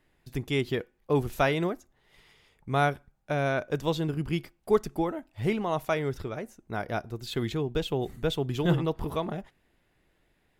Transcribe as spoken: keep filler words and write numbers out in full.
het een keertje over Feyenoord. Maar uh, het was in de rubriek Korte Corner. Helemaal aan Feyenoord gewijd. Nou ja, dat is sowieso best wel, best wel bijzonder ja. in dat programma. Hè?